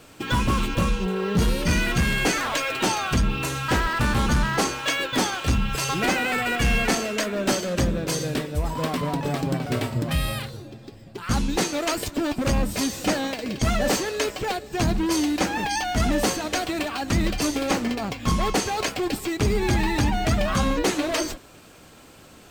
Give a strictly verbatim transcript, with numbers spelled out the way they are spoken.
عاملين راسكوا براس الساقي بس اللي كدابين لسه بدري عليكم والله قدامكم سنين. عاملين راسكوا